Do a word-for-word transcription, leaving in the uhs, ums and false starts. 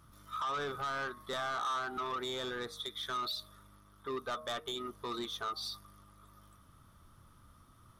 However, there are no real restrictions to the batting positions.